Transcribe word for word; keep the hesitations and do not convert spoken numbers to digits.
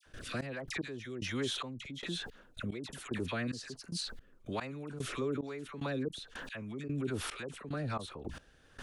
If I had acted as your Jewish song teaches and waited for divine assistance, wine would have flowed away from my lips and women would have fled from my household.